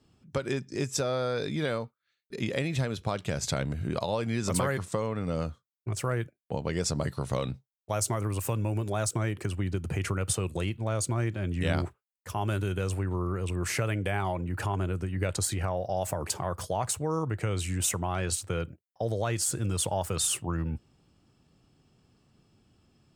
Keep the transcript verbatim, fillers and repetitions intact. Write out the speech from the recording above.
but it, it's, uh, you know, anytime is podcast time. All I need is That's a microphone right. and a. That's right. Well, I guess a microphone. Last night, there was a fun moment last night because we did the patron episode late last night, and you yeah. commented as we were as we were shutting down. You commented that you got to see how off our our clocks were because you surmised that all the lights in this office room